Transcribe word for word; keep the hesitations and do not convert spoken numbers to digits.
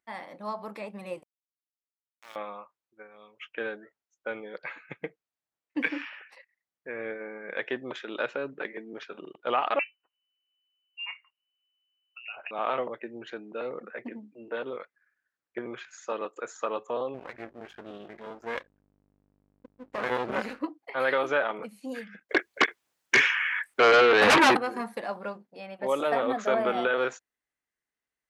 آآ اللي هو برج عيد ميلادي. آه، ده مشكلة دي، استني بقى. آآ أكيد مش الأسد، أكيد مش ال العقرب؟ العقرب أكيد مش الدلو، أكيد إمم. الدلو، أكيد مش السرط السرطان، أكيد مش الجوزاء. أنا جوزاء، أنا جوزاء عامةً. الفيل. تمام والله ماشي. بافهم في الأبراج، يعني بس ولا أنا فاهمة اللي هو أقسم بالله بس